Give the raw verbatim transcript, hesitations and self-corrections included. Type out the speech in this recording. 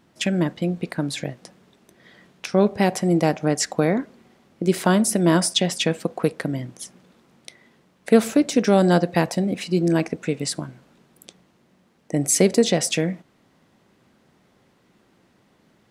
mapping becomes red. Draw a pattern in that red square. It defines the mouse gesture for quick commands. Feel free to draw another pattern if you didn't like the previous one. Then save the gesture